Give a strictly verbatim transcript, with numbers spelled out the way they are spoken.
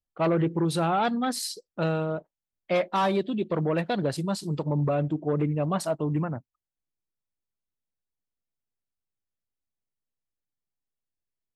Kalau di perusahaan, Mas, eh, A I itu diperbolehkan nggak sih, Mas, untuk membantu codingnya Mas atau gimana?